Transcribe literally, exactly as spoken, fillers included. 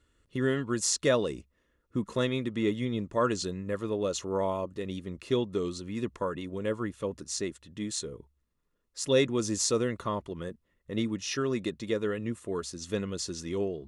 He remembered Skelly, who, claiming to be a Union partisan, nevertheless robbed and even killed those of either party whenever he felt it safe to do so. Slade was his Southern complement, and he would surely get together a new force as venomous as the old.